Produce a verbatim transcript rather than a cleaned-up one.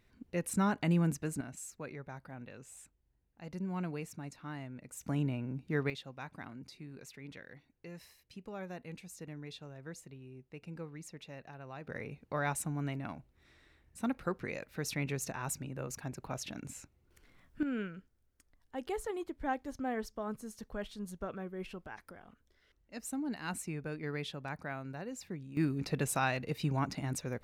It's not anyone's business what your background is. I didn't want to waste my time explaining your racial background to a stranger. If people are that interested in racial diversity, they can go research it at a library or ask someone they know. It's not appropriate for strangers to ask me those kinds of questions. Hmm. I guess I need to practice my responses to questions about my racial background. If someone asks you about your racial background, that is for you to decide if you want to answer their